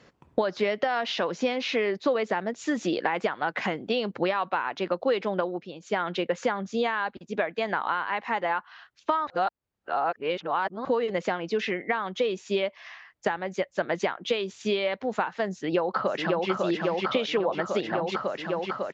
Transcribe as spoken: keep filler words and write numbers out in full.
我觉得首先是作为咱们自己来讲呢，肯定不要把这个贵重的物品，像这个相机啊、笔记本电脑啊、iPad 呀、啊，放个呃给啊托运的箱里，就是让这些。咱们讲怎么讲？这些不法分子有可乘之机，这是我们自己有可乘有可。